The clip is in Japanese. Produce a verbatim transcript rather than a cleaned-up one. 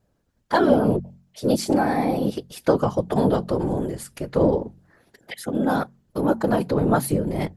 多分気にしない人がほとんどだと思うんですけど、そんな上手くないと思いますよね。